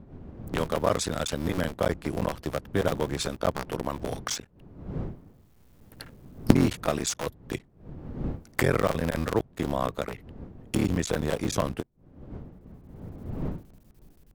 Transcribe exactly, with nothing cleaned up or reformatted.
jonka varsinaisen nimen kaikki unohtivat pedagogisen tapaturman vuoksi. Nihkaliskotti, kerrallinen rukkimaakari, ihmisen ja ison ty-